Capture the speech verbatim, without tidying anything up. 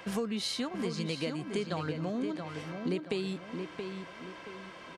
Évolution des inégalités dans le monde, les pays